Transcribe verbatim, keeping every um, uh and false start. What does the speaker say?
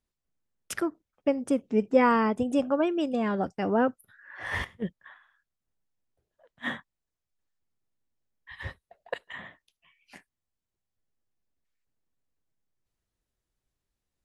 ก็เป็นจิตวิทยาจริงๆก็ไม่มีแนวหรอกแต่ว่า